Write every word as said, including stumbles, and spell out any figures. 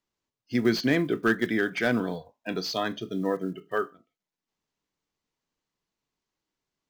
He was named a brigadier general and assigned to the Northern Department.